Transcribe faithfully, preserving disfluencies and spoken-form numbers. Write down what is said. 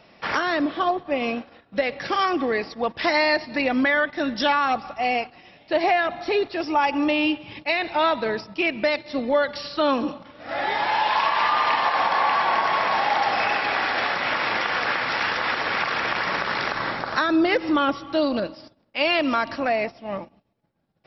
I am hoping that Congress will pass the American Jobs Act to help teachers like me and others get back to work soon. I miss my students and my classroom.